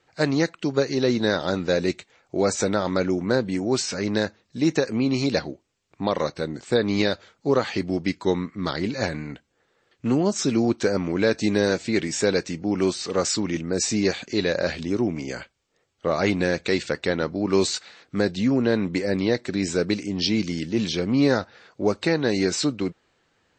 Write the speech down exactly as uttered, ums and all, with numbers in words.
أن يكتب إلينا عن ذلك، وسنعمل ما بوسعنا لتأمينه له. مرة ثانية أرحب بكم معي الآن. نواصل تأملاتنا في رسالة بولس رسول المسيح إلى أهل رومية. رأينا كيف كان بولس مديونا بأن يكرز بالإنجيل للجميع، وكان يسد